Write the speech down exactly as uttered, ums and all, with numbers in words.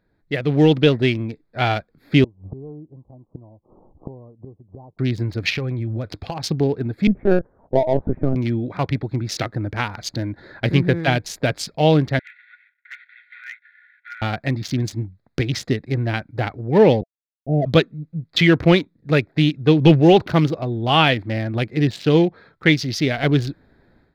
Yeah, the world building uh, feels very intentional for those exact reasons of showing you what's possible in the future while also showing you how people can be stuck in the past. And I think that Mhm. that's that's all intentional. Uh, N D Stevenson based it in that that world. Uh, but to your point, like the the the world comes alive, man. Like it is so crazy to see. I, I was